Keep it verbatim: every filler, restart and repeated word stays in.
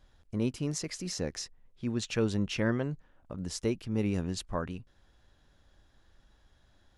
In eighteen sixty-six, he was chosen chairman of the state committee of his party.